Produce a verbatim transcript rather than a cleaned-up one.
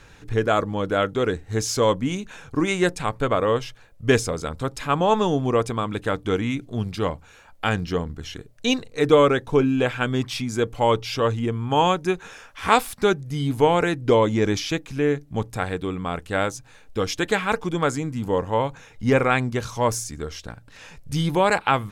پدر مادر داره حسابی روی یه تپه براش بسازن تا تمام امورات مملکت داری اونجا انجام بشه. این اداره کل همه چیز پادشاهی ماد هفت تا دیوار دایره شکل متحدالمرکز داشته که هر کدوم از این دیوارها یه رنگ خاصی داشتن. دیوار اول